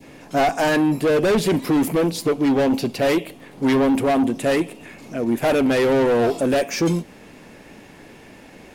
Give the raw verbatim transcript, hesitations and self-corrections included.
Uh, and uh, those improvements that we want to take, we want to undertake. Uh, we've had a mayoral election.